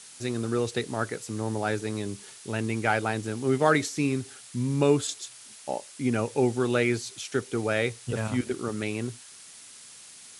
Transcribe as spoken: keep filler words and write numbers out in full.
in the real estate market, some normalizing in lending guidelines. And we've already seen most, you know, overlays stripped away, the yeah. few that remain.